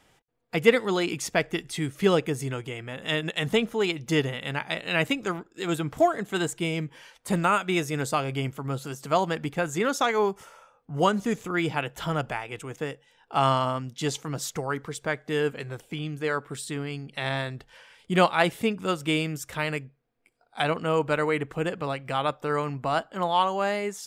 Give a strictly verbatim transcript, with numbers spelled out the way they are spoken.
I didn't really expect it to feel like a Xeno game, and and, and thankfully it didn't. And I and I think the it was important for this game to not be a Xenosaga game for most of this development, because Xenosaga one through three had a ton of baggage with it, um, just from a story perspective and the themes they are pursuing. And you know, I think those games kind of, I don't know a better way to put it, but like got up their own butt in a lot of ways.